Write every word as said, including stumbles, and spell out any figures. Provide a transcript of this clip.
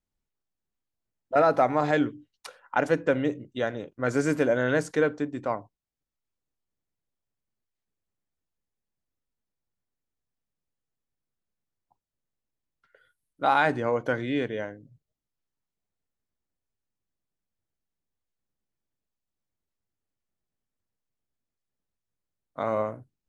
لا لا، طعمها حلو. عارف انت م- يعني مزازة الاناناس كده بتدي طعم. لا عادي، هو تغيير يعني. اه